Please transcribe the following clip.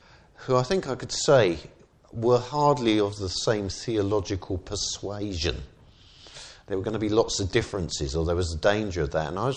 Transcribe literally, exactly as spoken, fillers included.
who I think I could say were hardly of the same theological persuasion. There were going to be lots of differences, or there was a danger of that. And I was